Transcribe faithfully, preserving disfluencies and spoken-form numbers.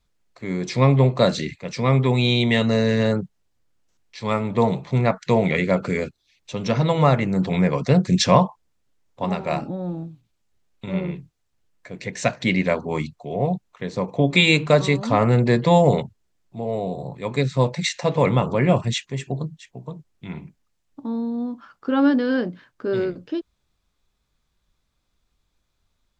그 중앙동까지. 그러니까 중앙동이면은 중앙동, 풍납동 여기가 그 전주 한옥마을 있는 동네거든. 근처 어, 번화가. 어, 어, 음, 그 객사길이라고 있고. 그래서 거기까지 어. 가는데도 뭐 여기서 택시 타도 얼마 안 걸려. 한 십 분, 십오 분, 십오 분? 음. 어, 그러면은 음. 그